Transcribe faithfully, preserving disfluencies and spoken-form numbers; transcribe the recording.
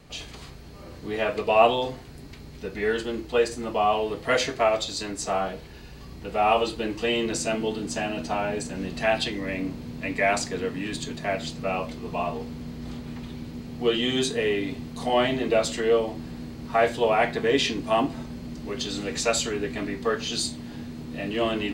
We have the bottle, the beer has been placed in the bottle, the pressure pouch is inside, the valve has been cleaned, assembled and sanitized, and the attaching ring and gasket are used to attach the valve to the bottle. We'll use a Coin industrial high flow activation pump, which is an accessory that can be purchased, and you only need